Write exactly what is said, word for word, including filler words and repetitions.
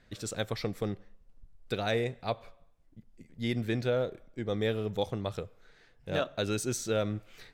ich das einfach schon von drei ab jeden Winter über mehrere Wochen mache. Ja, ja. Also es ist, ähm,